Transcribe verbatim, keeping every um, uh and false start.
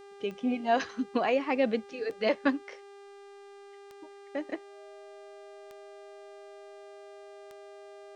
تكيلة وأي حاجة بنتي قدامك.